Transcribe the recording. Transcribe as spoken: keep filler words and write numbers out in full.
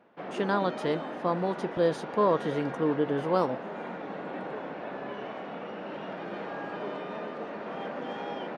Functionality for multiplayer support is included as well.